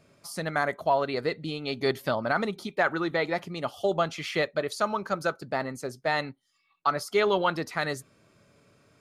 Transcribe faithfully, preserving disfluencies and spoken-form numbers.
cinematic quality of it being a good film. And I'm going to keep that really vague. That can mean a whole bunch of shit. But if someone comes up to Ben and says, Ben, on a scale of one to ten, is